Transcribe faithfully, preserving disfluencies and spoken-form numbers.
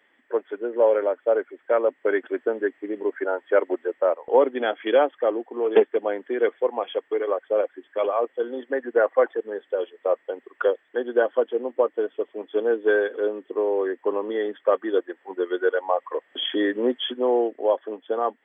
procedez la o relaxare fiscală periclitând echilibrul financiar bugetar. Ordinea firească a lucrurilor este mai întâi reforma și apoi relaxarea fiscală. Altfel, nici mediul de afaceri nu este ajutat, pentru că mediul de afaceri nu poate să funcționeze într-o economie instabilă din punct de vedere macro și nici nu va funcționa